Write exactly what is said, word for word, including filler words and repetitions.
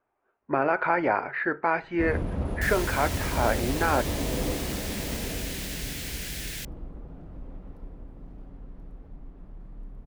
马拉卡雅是巴西圣卡塔琳娜